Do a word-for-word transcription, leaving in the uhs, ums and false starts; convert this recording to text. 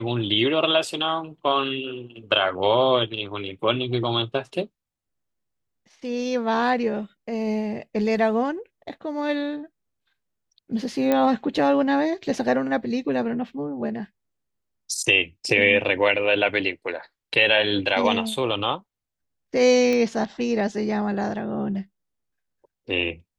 algún libro relacionado con dragones, unicornios que comentaste? Sí, varios. Eh, el Eragon es como el... No sé si lo has escuchado alguna vez. Le sacaron una película, pero no fue muy buena. Sí, sí, Eh, recuerdo de la película, que era el dragón eh, azul, ¿o no? sí, Zafira se llama la dragona. Sí.